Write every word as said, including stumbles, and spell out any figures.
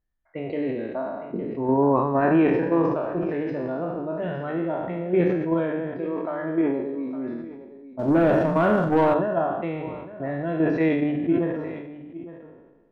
Tinkle ही था। तो हमारी ऐसे तो सब कुछ सही चल रहा था, तो पता है हमारी राफ्टिंग में भी ऐसे दो एडवेंचर और कांड भी हुए थे बीच बीच में। मतलब ऐसा मान हुआ है ना राफ्टिंग में ना, जैसे बीच बीच में तो